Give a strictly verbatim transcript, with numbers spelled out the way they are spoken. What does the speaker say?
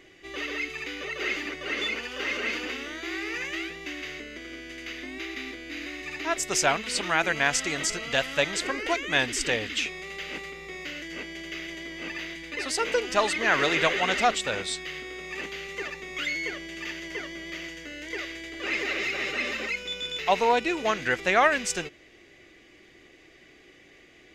That's the sound of some rather nasty instant death things from Quickman's stage. So something tells me I really don't want to touch those. Although I do wonder if they are instant